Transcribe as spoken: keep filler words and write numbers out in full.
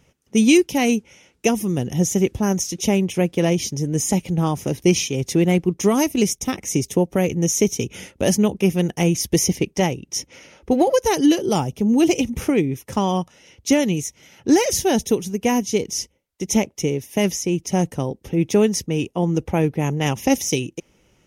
The U K government has said it plans to change regulations in the second half of this year to enable driverless taxis to operate in the city, but has not given a specific date. But what would that look like, and will it improve car journeys? Let's first talk to the gadget detective, Fevzi Turkulp, who joins me on the programme now. Fevzi,